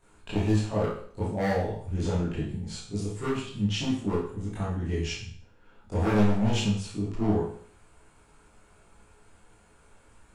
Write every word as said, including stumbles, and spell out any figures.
to his heart of all his undertakings, was the first and chief work of the congregation, the holding of missions for the poor.